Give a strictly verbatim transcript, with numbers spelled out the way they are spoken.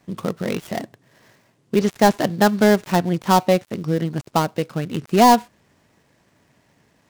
Incorporation. We discussed a number of timely topics, including the spot Bitcoin E T F,